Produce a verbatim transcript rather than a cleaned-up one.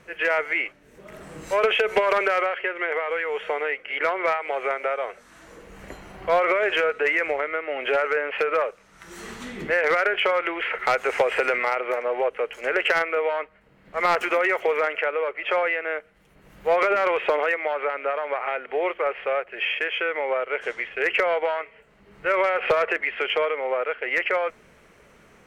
جوی. بارش باران در برخی از محورهای استان‌های گیلان و مازندران. کارگاه جاده‌ای مهم منجر به انسداد. محور چالوس، حد فاصل مرزن‌آباد تا تونل کندوان و محدوده‌های خوزنکله و پیچ آینه واقع در استان‌های مازندران و البرز از ساعت شش مورخ بیست و یک آبان لغاية ساعت بیست و چهار مورخ یک آبان